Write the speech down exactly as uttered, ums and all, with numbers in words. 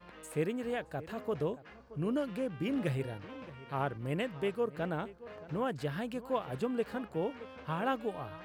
ᱥᱮᱨᱮᱧ ᱨᱮᱭᱟᱜ ᱠᱟᱛᱷᱟ ᱠᱚᱫᱚ ᱱᱩᱱᱟᱹᱜ ᱜᱮ ᱵᱤᱱ ᱜᱟᱹᱦᱤᱨᱟᱱ ᱟᱨ ᱢᱮᱱᱮᱫ ᱵᱮᱜᱚᱨ ᱠᱟᱱᱟ ᱾ ᱱᱚᱶᱟ ᱡᱟᱦᱟᱸᱭ ᱜᱮᱠᱚ ᱟᱸᱡᱚᱢ ᱞᱮᱠᱷᱟᱱ ᱠᱚ ᱦᱟᱦᱟᱲᱟᱜᱚᱜᱼᱟ ᱾